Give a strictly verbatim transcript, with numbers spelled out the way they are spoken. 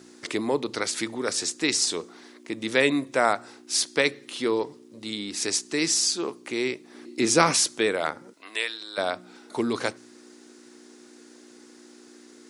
in qualche modo trasfigura se stesso, che diventa specchio di se stesso, che esaspera nella collocazione